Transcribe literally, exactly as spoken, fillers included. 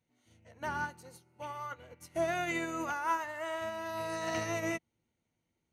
And I just wanna tell you I am